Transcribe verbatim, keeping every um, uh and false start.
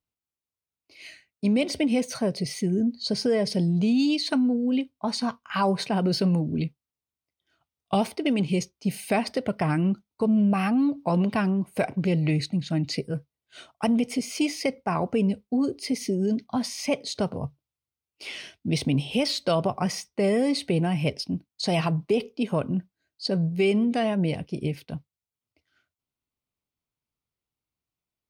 Imens min hest træder til siden, så sidder jeg så lige som muligt og så afslappet som muligt. Ofte vil min hest de første par gange gå mange omgange, før den bliver løsningsorienteret. Og den vil til sidst sætte bagbenene ud til siden og selv stoppe op. Hvis min hest stopper og stadig spænder i halsen, så jeg har vægt i hånden, så venter jeg med at give efter.